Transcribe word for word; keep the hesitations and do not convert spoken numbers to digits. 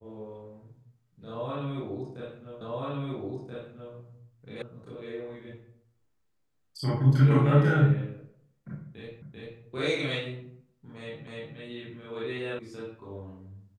Oh, no, no me gustan, no, no, no me gustan, no. Eh, no, todavía muy bien. Só continuo nada. Eh, eh, eh, puede que me, me, me, me, me podría ya quizás con